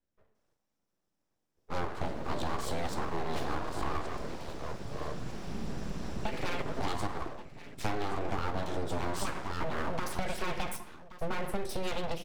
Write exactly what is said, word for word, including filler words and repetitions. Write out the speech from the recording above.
Was würde ich halt jetzt meinem fünfzehnjährigen